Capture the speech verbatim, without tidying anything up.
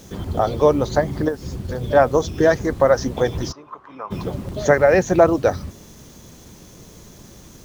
Angol, Los Ángeles tendrá dos peajes para cincuenta y cinco kilómetros. Se agradece la ruta.